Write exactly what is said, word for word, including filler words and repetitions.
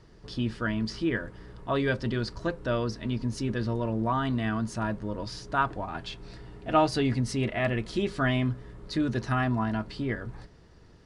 keyframes here. All you have to do is click those, and you can see there's a little line now inside the little stopwatch. And also you can see it added a keyframe to the timeline up here.